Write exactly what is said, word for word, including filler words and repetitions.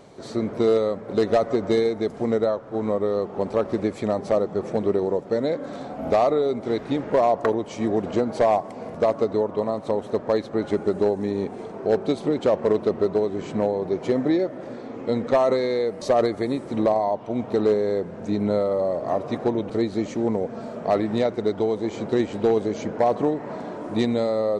Sunt legate de depunerea cu unor contracte de finanțare pe fonduri europene, dar între timp a apărut și urgența dată de ordonanța o sută paisprezece pe două mii optsprezece, apărută pe douăzeci și nouă decembrie, în care s-a revenit la punctele din articolul treizeci și unu, aliniatele douăzeci și trei și douăzeci și patru, din